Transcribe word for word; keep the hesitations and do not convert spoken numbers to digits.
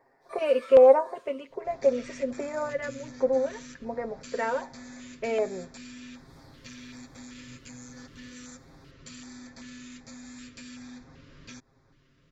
que, que era una película que en ese sentido era muy cruda, como que mostraba eh,